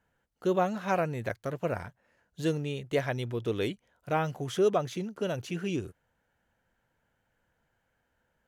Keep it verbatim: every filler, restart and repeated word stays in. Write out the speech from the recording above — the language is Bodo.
गोबां हारानि डाक्टारफोरा जोंनि देहानि बदलै रांखौसो बांसिन गोनांथि होयो!